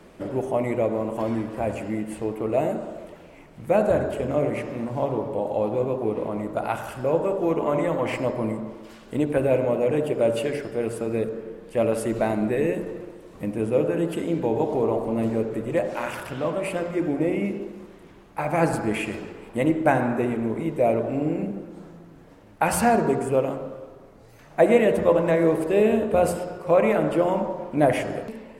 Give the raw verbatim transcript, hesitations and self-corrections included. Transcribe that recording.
روحانی، روانخوانی، تجوید، صوت و لحن و در کنارش اونها رو با آداب قرآنی و اخلاق قرآنی هم آشنا کنیم. یعنی پدر مادره که بچه‌ش رو فرستاده جلسه بنده انتظار داره که این بابا قرآن خوندن یاد بگیره، اخلاقش هم یه گونه‌ای عوض بشه، یعنی بنده نوعی در اون اثر بگذارم. اگر اتفاق نیفته پس کاری انجام نشده.